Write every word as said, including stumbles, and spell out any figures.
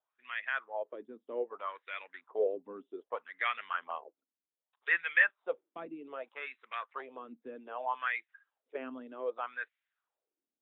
in my head, well, if I just overdose, that'll be cool, versus putting a gun in my mouth. In the midst of fighting my case about three months in, now all my family knows I'm this